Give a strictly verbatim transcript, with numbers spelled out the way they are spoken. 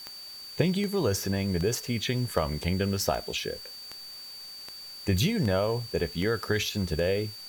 Thank you for listening to this teaching from Kingdom Discipleship. Did you know that if you're a Christian today,